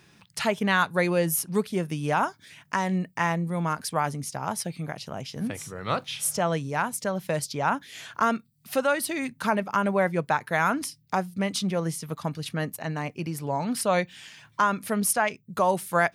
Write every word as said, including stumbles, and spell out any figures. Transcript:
taken out Rewa's Rookie of the Year and and Real Mark's Rising Star. So congratulations. Thank you very much. Stellar year, stellar first year. Um, for those who kind of aren't aware of your background, I've mentioned your list of accomplishments and they, it is long. So um, from state golf rep